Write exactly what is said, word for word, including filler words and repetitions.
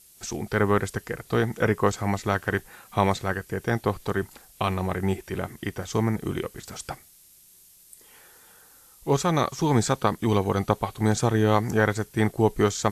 Suun terveydestä kertoi erikoishammaslääkäri, hammaslääketieteen tohtori Anna-Mari Nihtilä Itä-Suomen yliopistosta. Osana Suomi sata juhlavuoden tapahtumien sarjaa järjestettiin Kuopiossa